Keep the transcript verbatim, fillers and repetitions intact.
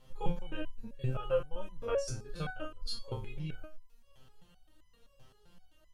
Komponenten in einer neuen Weise miteinander zu kombinieren.